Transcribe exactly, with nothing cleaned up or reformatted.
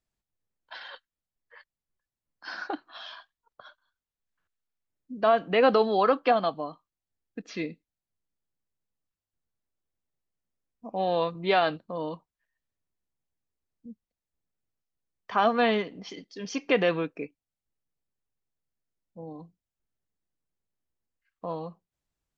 나, 내가 너무 어렵게 하나 봐. 그치? 어, 미안. 어. 다음에 시- 좀 쉽게 내볼게. 어, 어.